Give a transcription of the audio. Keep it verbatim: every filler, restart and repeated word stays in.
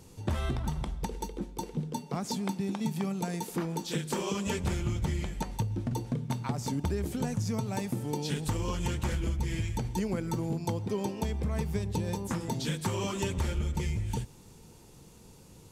As you dey live your life, oh, chetonye kelugi. As you dey flex your life, oh, chetonye kelugi. Iwe lo moto, we private jet, chetonye kelugi.